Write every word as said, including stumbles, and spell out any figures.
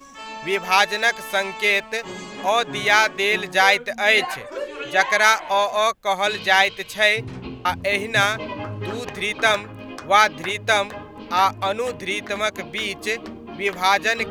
विभाजनक सङ्केत अ दिआ देल जाइत अछि जकरा अ अ कहल जाइत छै आ एहिना दू धृतम वा धृतम आ अनुधृतमक बीच विभाजन